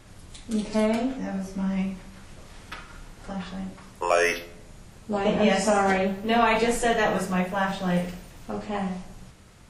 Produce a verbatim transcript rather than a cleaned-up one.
Okay. That was my flashlight. Light. Light, I'm yes. sorry. No, I just said that was my flashlight. Okay.